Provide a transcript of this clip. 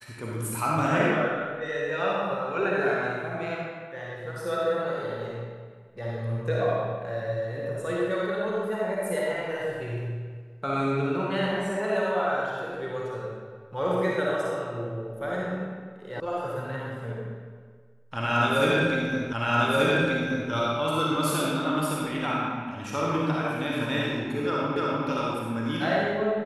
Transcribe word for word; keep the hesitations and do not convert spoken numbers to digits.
كانت بتستحمى يعني. ايوه هي دي، اه ما انا بقول لك يعني فاهم ايه، يعني في نفس الوقت هي م- يعني يعني منطقه آه انت تصيف فيها وكده، برضه فيها حاجات سياحيه كده خفيفه. فمن ضمنهم يعني حاجه سياحيه اللي هو شاطئ كليوباترا ده، معروف جدا اصلا وفاهم، يعني تحفه فنيه حرفيا. انا انا فهمتك انت انا انا فهمتك انت انت قصدك مثلا ان انا مثلا بعيد عن يعني شرم، انت عارف ان هي فنادق وكده، وانت وانت لو في المدينه ايوه